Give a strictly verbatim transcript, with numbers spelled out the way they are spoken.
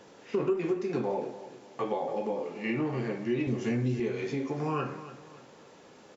No, don't even think about about about you know have building a family here. I say come on.